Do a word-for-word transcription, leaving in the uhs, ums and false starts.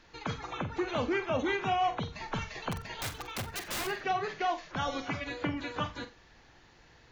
Here we go, here we go, here we go. Let's go, let's go. Now we're taking it to the top.